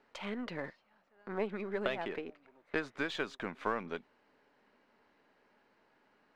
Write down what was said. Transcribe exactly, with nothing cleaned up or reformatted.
tender. It made me really Thank happy. You. His dishes confirm that